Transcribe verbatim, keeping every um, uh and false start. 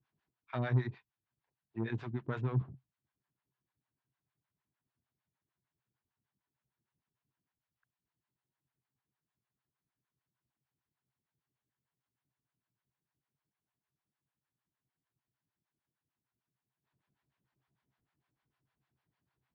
Ay, ¿y eso qué pasó?